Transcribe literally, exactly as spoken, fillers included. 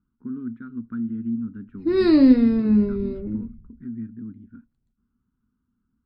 Color giallo paglierino da giovane, mm. giallo sporco e verde oliva.